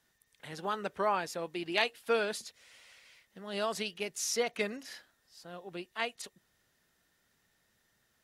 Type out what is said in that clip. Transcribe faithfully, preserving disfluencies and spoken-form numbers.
has won the prize. So it'll be the eight first. Emily Aussie gets second. So it will be eight